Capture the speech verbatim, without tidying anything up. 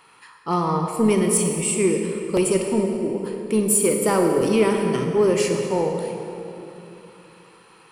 呃，负面的情绪和一些痛苦，并且在我依然很难过的时候，